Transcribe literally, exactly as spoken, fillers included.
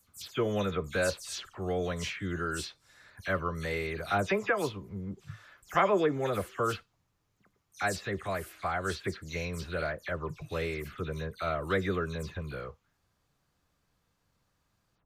still one of the best scrolling shooters ever made. I think that was probably one of the first, I'd say probably five or six games that I ever played for the uh, regular Nintendo.